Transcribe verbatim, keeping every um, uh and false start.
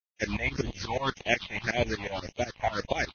and neighbors ignore to actually have a uh, flat tire bike.